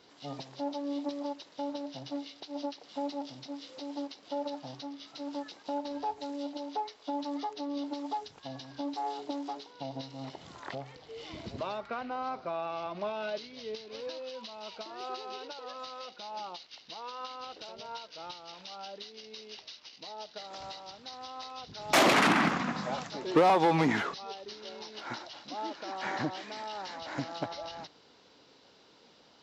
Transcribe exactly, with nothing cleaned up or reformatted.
Makanaka Mariere Makanaka Makanaka Mari Makanaka. Bravo, Miru. Makanaka